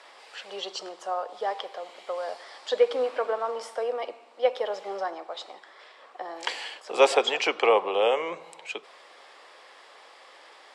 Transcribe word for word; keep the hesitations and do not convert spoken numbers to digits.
przybliżyć nieco, jakie to były, przed jakimi problemami stoimy i jakie rozwiązania właśnie? Zasadniczy problem, przed